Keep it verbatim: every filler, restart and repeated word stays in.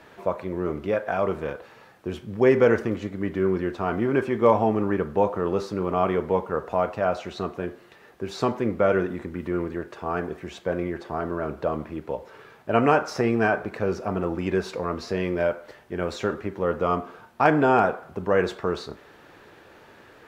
fucking room. Get out of it. There's way better things you can be doing with your time. Even if you go home and read a book or listen to an audiobook or a podcast or something, there's something better that you can be doing with your time if you're spending your time around dumb people. And I'm not saying that because I'm an elitist or I'm saying that, you know, certain people are dumb. I'm not the brightest person.